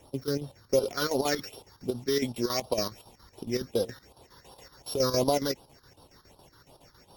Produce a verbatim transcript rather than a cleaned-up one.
something, but I don't like the big drop off to get there. So I might make